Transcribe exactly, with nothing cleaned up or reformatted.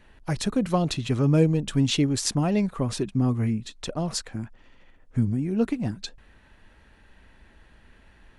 I took advantage of a moment when she was smiling across at Marguerite to ask her, "Whom are you looking at?"